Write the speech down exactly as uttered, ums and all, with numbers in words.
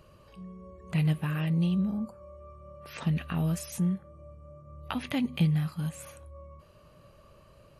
deine Wahrnehmung von außen auf dein Inneres.